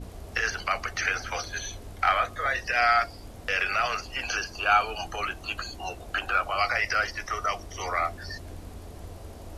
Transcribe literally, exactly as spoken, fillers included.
eZimbabwe Defence Forces avakaita renounce interest yavo mupolitics mukupindira kwavakaita vachitoda kudzora